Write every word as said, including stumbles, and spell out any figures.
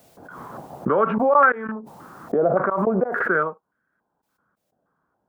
בעוד שבועיים יהיה לך קרב מול דקסטר.